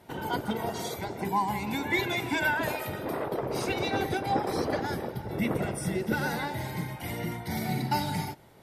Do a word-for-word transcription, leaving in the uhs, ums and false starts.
A troszkę ty mój lubimy kraj, przyjaciół troszkę i pracy daj.